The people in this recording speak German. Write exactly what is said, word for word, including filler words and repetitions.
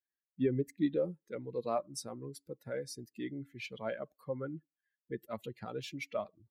Wir Mitglieder der Moderaten Sammlungspartei sind gegen Fischereiabkommen mit afrikanischen Staaten.